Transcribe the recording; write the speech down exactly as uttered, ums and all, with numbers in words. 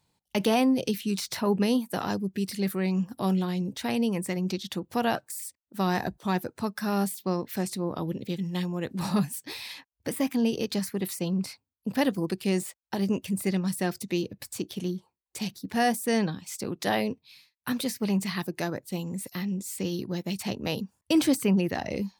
Again, if you'd told me that I would be delivering online training and selling digital products via a private podcast, well, first of all, I wouldn't have even known what it was. But secondly, it just would have seemed incredible because I didn't consider myself to be a particularly techie person. I still don't. I'm just willing to have a go at things and see where they take me. Interestingly, though,